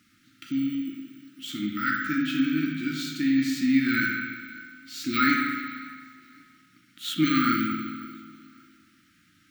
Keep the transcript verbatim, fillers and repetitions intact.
pull some back tension in it just till you see that slight smudge